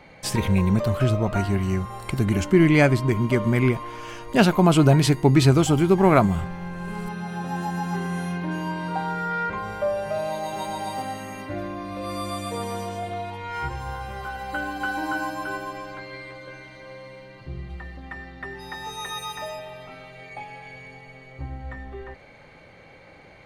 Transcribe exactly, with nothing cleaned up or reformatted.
Στριχνίνη με τον Χρήστο Παπαγεωργίου και τον κύριο Σπύρο Ηλιάδη στην τεχνική επιμέλεια μιας ακόμα ζωντανής εκπομπής εδώ στο τρίτο πρόγραμμα.